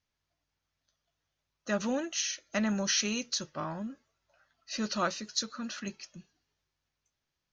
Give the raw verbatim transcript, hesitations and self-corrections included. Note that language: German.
Der Wunsch, eine Moschee zu bauen, führt häufig zu Konflikten.